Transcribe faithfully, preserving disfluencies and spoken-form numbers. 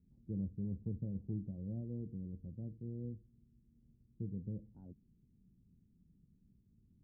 ¿Qué más? Tenemos fuerza del Hulk cabreado, todos los ataques. C T P al